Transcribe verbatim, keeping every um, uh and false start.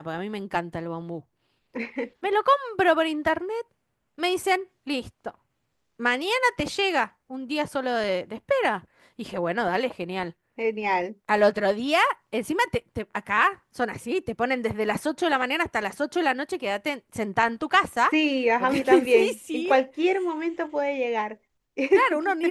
porque a mí me encanta el bambú. Me lo compro por internet, me dicen, listo, mañana te llega un día solo de, de espera. Dije, bueno, dale, genial. Genial. Al otro día, encima te, te, acá son así, te ponen desde las ocho de la mañana hasta las ocho de la noche, quédate sentada en tu casa. Sí, a mí también. Sí, sí. En cualquier momento puede llegar. Claro, uno ni,